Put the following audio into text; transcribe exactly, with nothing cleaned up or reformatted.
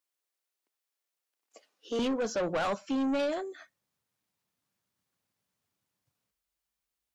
He was a wealthy man?